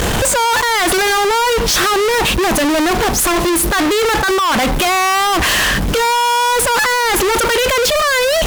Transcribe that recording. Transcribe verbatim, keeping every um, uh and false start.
โซแอบเลยนะเว้ยฉันเนี่ยอยากจะเรียนเรื่องแบบโซฟิสตัดดี้มาตลอดอะแกแกโซแอบเราจะไปด้วยกันใช่ไหม